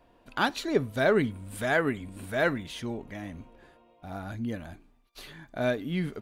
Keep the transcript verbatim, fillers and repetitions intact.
Actually, a very, very, very short game. Uh, you know, uh, you've